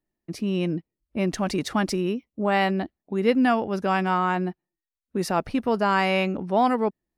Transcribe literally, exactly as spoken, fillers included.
nineteen in twenty twenty when we didn't know what was going on. We saw people dying, vulnerable